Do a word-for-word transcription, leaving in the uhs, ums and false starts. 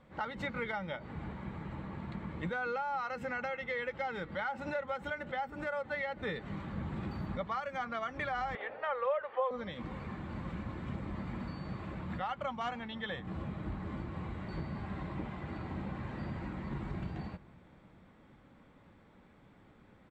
தவிச்சிட்டு இருக்காங்க. இதெல்லாம் அரசு நடவடிக்கை எடுக்காது. பேசஞ்சர் பஸ்ல நீ பேசஞ்சர் ஒருத்த ஏத்து. இங்க பாருங்க அந்த வண்டியில என்ன லோடு போகுது, நீ காட்டுறோம் பாருங்க நீங்களே.